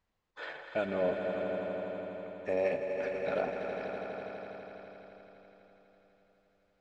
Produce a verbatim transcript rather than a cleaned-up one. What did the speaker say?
あの、えーだから